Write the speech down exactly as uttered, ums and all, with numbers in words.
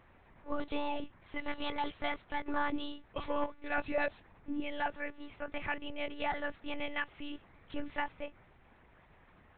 Oye, se me viene el césped, Manny. Oh, gracias. Ni en las revistas de jardinería los tienen así. ¿Qué usaste?